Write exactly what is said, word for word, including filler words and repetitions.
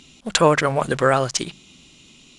What order and what liberality?